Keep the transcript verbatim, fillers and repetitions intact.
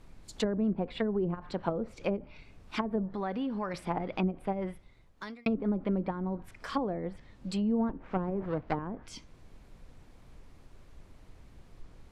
disturbing picture we have to post. It has a bloody horse head, and it says underneath in like the McDonald's colors, do you want fries with that?